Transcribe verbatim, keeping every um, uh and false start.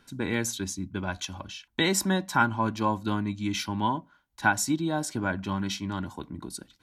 به ارث رسید به بچه‌هاش. به اسم تنها جاودانگی شما تأثیری است که بر جانشینان خود می‌گذارید.